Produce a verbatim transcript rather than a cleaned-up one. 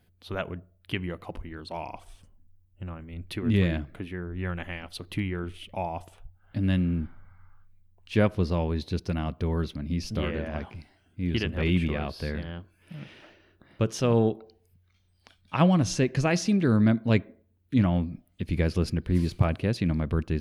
So that would give you a couple years off. You know what I mean? Two or yeah. three, because you're a year and a half, so two years off. And then Jeff was always just an outdoorsman. He started yeah. like he was he a baby a out there. Yeah. But so I want to say, because I seem to remember, like, you know, if you guys listen to previous podcasts, you know, my birthday's